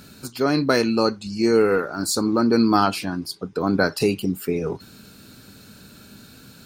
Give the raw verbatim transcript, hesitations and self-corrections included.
He was joined by Lord Eure and some London merchants, but the undertaking failed.